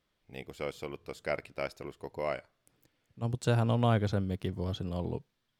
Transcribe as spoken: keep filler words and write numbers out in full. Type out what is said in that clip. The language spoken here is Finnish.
niin kuin se olisi ollut tuossa kärkitaistelussa koko ajan. No, mutta sehän on aikaisemminkin vuosina ollut